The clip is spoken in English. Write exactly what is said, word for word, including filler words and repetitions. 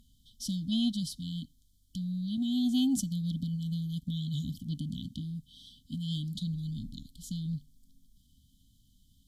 So we just went through amazing, so there would have been another like mile and a half that we did not do, and then turned around and went back. So